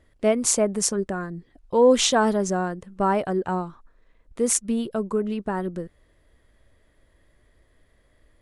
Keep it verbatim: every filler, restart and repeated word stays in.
Then said the Sultan, O Shahrazad, by Allah, this be a goodly parable.